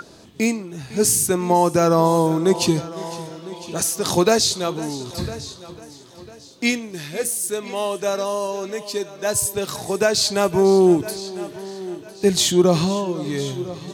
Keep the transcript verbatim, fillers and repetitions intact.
این حس مادرانه که دست خودش نبود، این حس مادرانه که دست خودش نبود، دلشوره های